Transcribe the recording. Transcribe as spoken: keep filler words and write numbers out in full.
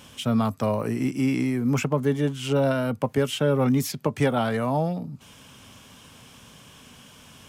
na to. I, i muszę powiedzieć, że po pierwsze rolnicy popierają